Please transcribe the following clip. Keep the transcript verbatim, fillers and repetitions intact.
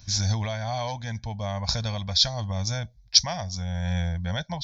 זה אולי העוגן פה בחדר הלבשה, ובזה, תשמע, זה באמת מרשים.